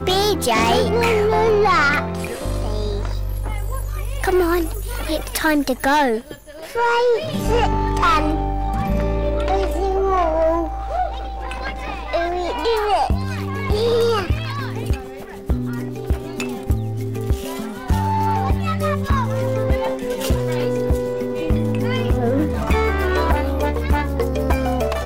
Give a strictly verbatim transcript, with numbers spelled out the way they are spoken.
B J. Come on, it's time to go. Three, six, ten. Easy roll. We do it. Yeah.